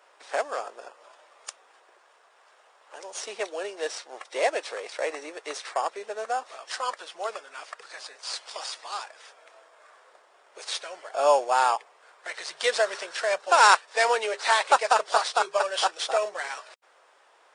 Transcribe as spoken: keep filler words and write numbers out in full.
Hammer on though. I don't see him winning this damage race, right? Is even is Tromp even enough? Well, Tromp is more than enough because it's plus five with Stonebreath. Oh wow! Right, because it gives everything trample. Ah. Then when you attack, it gets the plus two bonus from the Stonebrow.